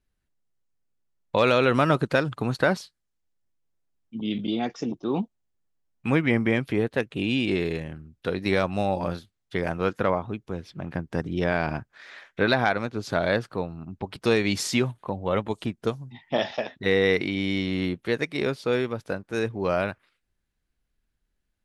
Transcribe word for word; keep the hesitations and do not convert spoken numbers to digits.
Hola, hola hermano, ¿qué tal? ¿Cómo estás? Bien, bien, Axel, ¿y tú? Muy bien, bien, fíjate aquí, eh, estoy, digamos, llegando del trabajo y pues me encantaría relajarme, tú sabes, con un poquito de vicio, con jugar un poquito. Eh, y fíjate que yo soy bastante de jugar.